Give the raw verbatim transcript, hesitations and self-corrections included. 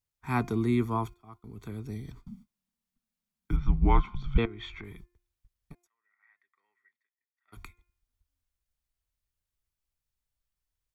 I had to leave off talking with her then. The watch was very strict.